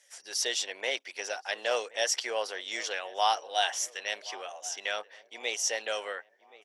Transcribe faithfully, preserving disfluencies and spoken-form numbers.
decision to make, because I, I know S Q Ls are usually a lot less than M Q Ls. You know, you may send over